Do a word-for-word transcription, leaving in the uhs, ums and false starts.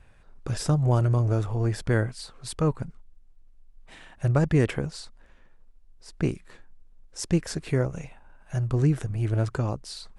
by some one among those holy spirits was spoken, and by Beatrice, speak, speak securely, and believe them even as gods.